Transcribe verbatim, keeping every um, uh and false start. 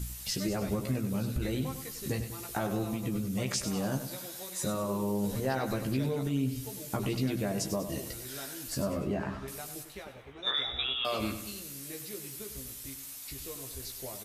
Actually, I'm working on one play that I will be doing next year. So yeah, but we will be updating you guys about that. So yeah. Um,